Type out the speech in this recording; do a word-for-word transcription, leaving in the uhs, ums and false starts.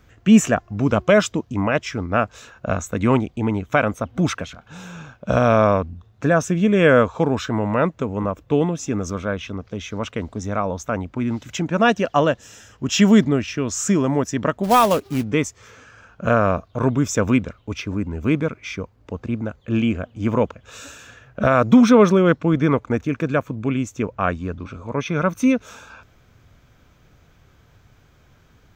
Після Будапешту і матчу на стадіоні імені Ференца Пушкаша. Для Севілі хороший момент, вона в тонусі, незважаючи на те, що важкенько зіграла останні поєдинки в чемпіонаті, але очевидно, що сил, емоцій бракувало і десь е, робився вибір, очевидний вибір, що потрібна Ліга Європи. Е, дуже важливий поєдинок не тільки для футболістів, а є дуже хороші гравці.